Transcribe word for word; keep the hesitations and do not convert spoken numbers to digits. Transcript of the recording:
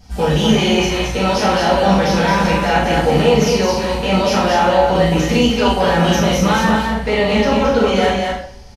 con líderes, hemos hablado con personas afectadas del comercio, hemos hablado con el distrito, con la misma ESMAD, pero en esta oportunidad